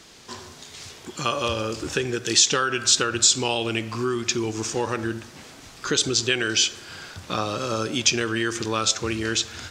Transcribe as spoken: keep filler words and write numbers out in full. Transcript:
uh, the thing that they started, started small, and it grew to over four hundred Christmas dinners uh, each and every year for the last twenty years.